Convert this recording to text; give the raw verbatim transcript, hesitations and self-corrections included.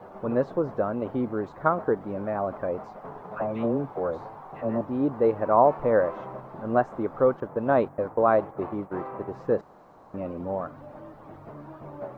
When this was done, the Hebrews conquered the Amalekites by main force, and indeed they had all perished, unless the approach of the night had obliged the Hebrews to desist any more.